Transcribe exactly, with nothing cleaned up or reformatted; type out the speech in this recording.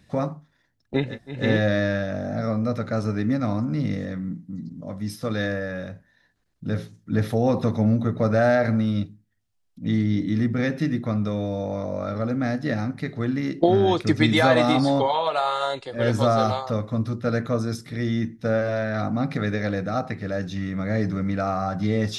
qua. Mhm, Eh, eh, mhm. ero andato a casa dei miei nonni e mm, ho visto le, le- le foto, comunque i quaderni, i, i libretti di quando ero alle medie e anche quelli eh, Uh, che tipo i diari di utilizzavamo. scuola, anche quelle cose là. Esatto, con tutte le cose scritte, ma anche vedere le date che leggi, magari duemiladieci.